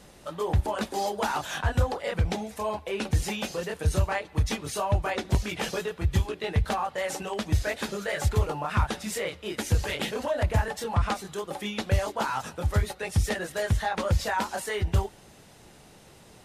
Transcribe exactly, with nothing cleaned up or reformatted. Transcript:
A little fun for a while. I know every move from A to Z, but if it's alright with you, it's alright with me. But if we do it in the car, that's no respect. So let's go to my house. She said it's a bet. And when I got into my house and drove the female wild, the first thing she said is let's have a child. I said no.